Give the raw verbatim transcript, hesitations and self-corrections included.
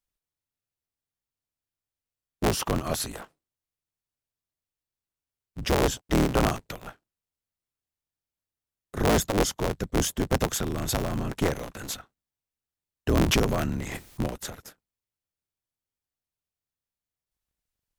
Uskon asia. Joyce Di Donatolle. Roista uskoo, että pystyy petoksellaan salaamaan kierroutensa. Don Giovanni Mozart.